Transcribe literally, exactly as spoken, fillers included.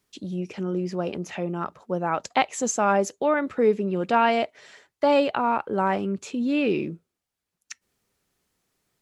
you can lose weight and tone up without exercise or improving your diet, they are lying to you.